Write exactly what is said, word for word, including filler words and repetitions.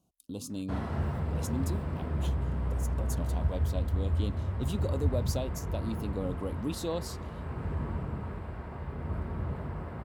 listening listening to. Ouch. That's, that's not how websites work, Ian. If you've got other websites that you think are a great resource,